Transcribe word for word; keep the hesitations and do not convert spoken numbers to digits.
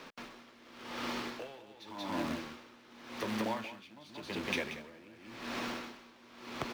All the time, the Martians must have been getting ready.